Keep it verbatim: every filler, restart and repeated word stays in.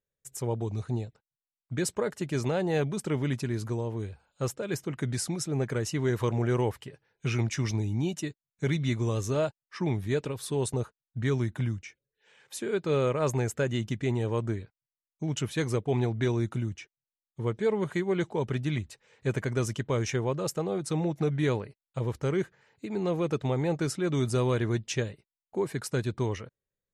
свободных нет. Без практики знания быстро вылетели из головы, остались только бессмысленно красивые формулировки: жемчужные нити, рыбьи глаза, шум ветра в соснах, белый ключ. Все это разные стадии кипения воды. Лучше всех запомнил белый ключ. Во-первых, его легко определить. Это когда закипающая вода становится мутно-белой. А во-вторых, именно в этот момент и следует заваривать чай. Кофе, кстати, тоже.